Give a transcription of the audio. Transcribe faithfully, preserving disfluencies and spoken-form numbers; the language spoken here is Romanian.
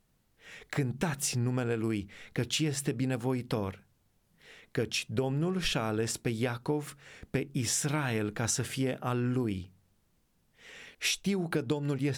Cântați numele Lui, căci este binevoitor, căci Domnul și-a ales pe Iacov, pe Israel, ca să fie al Lui. Știu că Domnul este